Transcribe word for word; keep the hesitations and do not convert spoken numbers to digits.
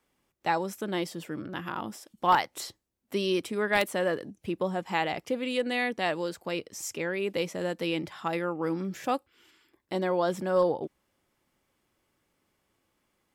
That was the nicest room in the house. But the tour guide said that people have had activity in there that was quite scary. They said that the entire room shook, and there was no